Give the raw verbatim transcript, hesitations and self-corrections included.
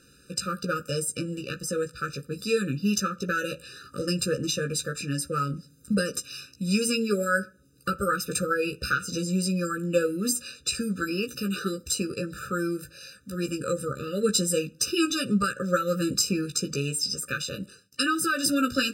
I talked about this in the episode with Patrick McGoon, and he talked about it. I'll link to it in the show description as well. But using your upper respiratory passages, using your nose to breathe can help to improve breathing overall, which is a tangent but relevant to today's discussion. And also, I just want to plant